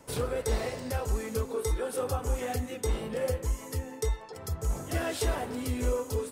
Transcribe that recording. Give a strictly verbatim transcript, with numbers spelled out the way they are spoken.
sobetenda wino kosi yonso bamuyandipile yashani yoko